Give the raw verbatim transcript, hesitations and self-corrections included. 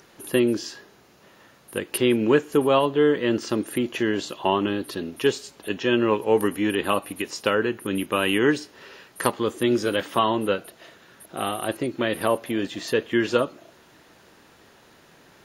things that came with the welder and some features on it, and just a general overview to help you get started when you buy yours. A couple of things that I found that uh, I think might help you as you set yours up.